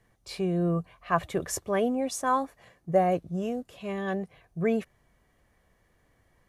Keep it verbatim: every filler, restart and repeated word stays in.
to have to explain yourself, that you can re